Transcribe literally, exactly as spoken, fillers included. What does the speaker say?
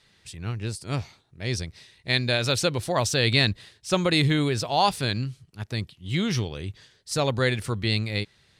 You know, just ugh, amazing. And as I've said before, I'll say again, somebody who is often, I think usually, celebrated for being a